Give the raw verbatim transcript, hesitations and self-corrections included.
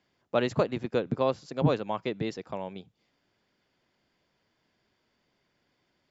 but it's quite difficult because Singapore is a market based economy